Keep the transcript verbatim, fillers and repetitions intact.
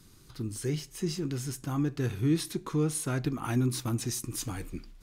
achtundsechzig und das ist damit der höchste Kurs seit dem einundzwanzigsten zweiten